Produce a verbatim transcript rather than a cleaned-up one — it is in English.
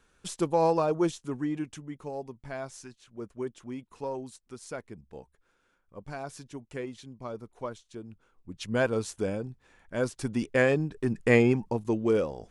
First of all, I wish the reader to recall the passage with which we closed the second book, a passage occasioned by the question which met us then as to the end and aim of the will.